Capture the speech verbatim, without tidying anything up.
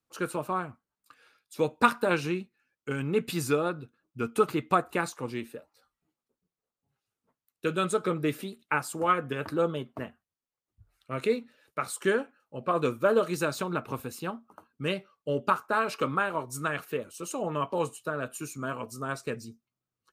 ce que tu vas faire, tu vas partager un épisode de tous les podcasts que j'ai faits. Je te donne ça comme défi à soir, d'être là maintenant. OK? Parce qu'on parle de valorisation de la profession, mais on partage comme Mère Ordinaire fait. C'est ça, on en passe du temps là-dessus sur Mère Ordinaire, ce qu'elle dit.